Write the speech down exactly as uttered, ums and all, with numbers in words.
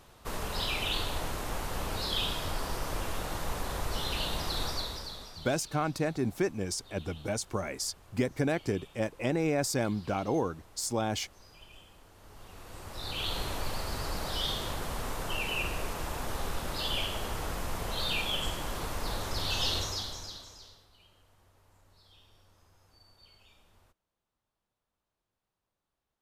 Best content in fitness at the best price. Get connected at nasm.org slash